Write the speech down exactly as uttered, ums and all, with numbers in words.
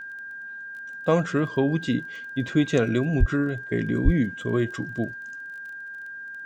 当时何无忌亦推荐刘牧之给刘裕作为主簿。